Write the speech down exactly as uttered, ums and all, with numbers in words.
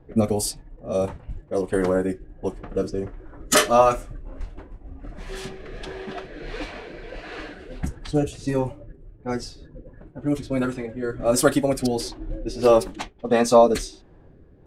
Knuckles. Uh, got a little carried away, I think. Look devastating. Uh, Switch, seal, guys. I pretty much explained everything in here. Uh, this is where I keep all my tools. This is a, a bandsaw that's